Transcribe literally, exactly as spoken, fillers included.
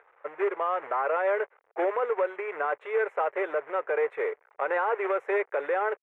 મંદિરમાં નારાયણ કોમલવલ્લી નાચિયર સાથે લગ્ન કરે છે અને આ દિવસે કલ્યાણ